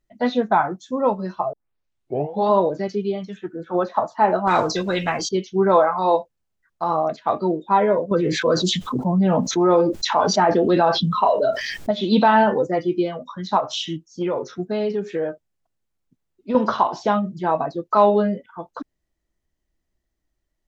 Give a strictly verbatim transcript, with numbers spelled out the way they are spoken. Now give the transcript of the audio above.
但是反而猪肉会好。然后我在这边就是，比如说我炒菜的话，我就会买一些猪肉，然后呃炒个五花肉，或者说就是普通那种猪肉炒一下，就味道挺好的。但是一般我在这边我很少吃鸡肉，除非就是用烤箱，你知道吧，就高温，然后